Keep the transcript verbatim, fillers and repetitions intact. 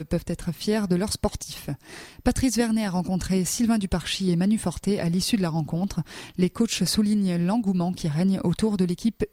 peuvent être fiers de leurs sportifs. Patrice Vernet a rencontré Sylvain Duparchi et Manu Forté à l'issue de la rencontre. Les coachs soulignent l'engouement qui règne autour de l'équipe